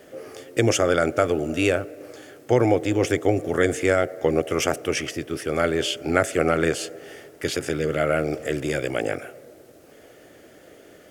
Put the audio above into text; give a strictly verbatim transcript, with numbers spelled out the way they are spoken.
Hemos adelantado un día por motivos de concurrencia con otros actos institucionales nacionales que se celebrarán el día de mañana.